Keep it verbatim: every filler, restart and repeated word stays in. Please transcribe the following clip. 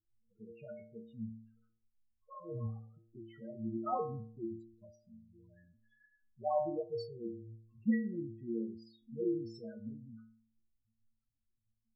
chapter fourteen. Oh, the tragedy of this testimony. While the episode continued to us, maybe sad, maybe